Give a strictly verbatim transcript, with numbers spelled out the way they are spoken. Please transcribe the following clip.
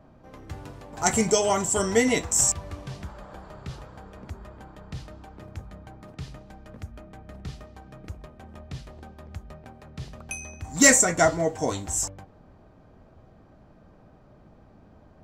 I can go on for minutes. Yes, I got more points.